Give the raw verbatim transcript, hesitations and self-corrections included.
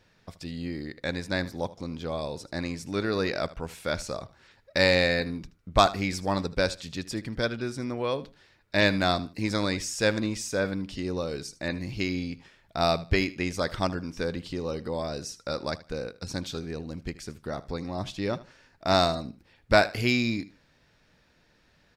after you, and his name's Lachlan Giles, and he's literally a professor, and but he's one of the best jiu-jitsu competitors in the world, and um, he's only seventy-seven kilos, and he uh, beat these like one hundred thirty kilo guys at like the essentially the Olympics of grappling last year. Um, but he